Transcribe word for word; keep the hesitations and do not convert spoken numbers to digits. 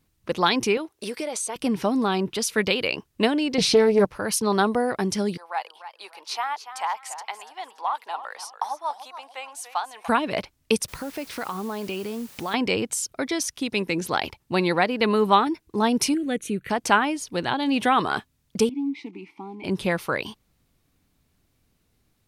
With Line two, you get a second phone line just for dating. No need to share your personal number until you're ready. You can chat, text, and even block numbers, all while keeping things fun and private. It's perfect for online dating, blind dates, or just keeping things light. When you're ready to move on, Line two lets you cut ties without any drama. Dating should be fun and carefree.